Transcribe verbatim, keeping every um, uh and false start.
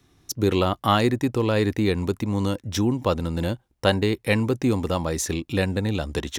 ബിർള ആയിരത്തി തൊള്ളായിരത്തി എൺപത്തിമൂന്ന് ജൂൺ പതിനൊന്നിന് തന്റെ എൺപത്തിയൊമ്പതാം വയസ്സിൽ ലണ്ടനിൽ അന്തരിച്ചു.